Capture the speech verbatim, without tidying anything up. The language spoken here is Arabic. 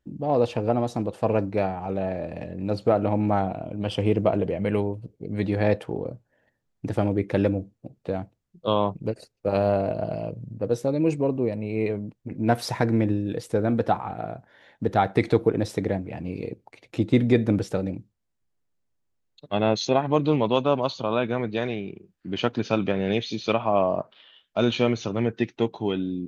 بقعد اشغلها مثلا، بتفرج على الناس بقى اللي هم المشاهير بقى اللي بيعملوا فيديوهات، وانت فاهموا بيتكلموا وبتاع. اه. بس ف ما بستخدموش برضو يعني نفس حجم الاستخدام بتاع بتاع التيك توك والانستجرام يعني، كتير جدا بستخدمه. انا الصراحه برضو الموضوع ده مأثر عليا جامد يعني بشكل سلبي، يعني نفسي الصراحه اقلل شويه من استخدام التيك توك